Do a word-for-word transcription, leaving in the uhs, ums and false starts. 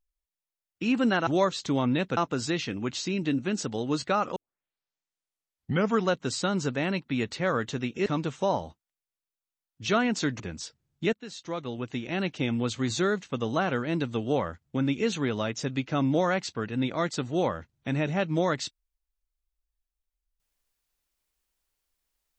Even that dwarfs to omnipotent opposition which seemed invincible was got over. Never let the sons of Anak be a terror to the come to fall. Giants are giants, yet this struggle with the Anakim was reserved for the latter end of the war, when the Israelites had become more expert in the arts of war, and had had more experience.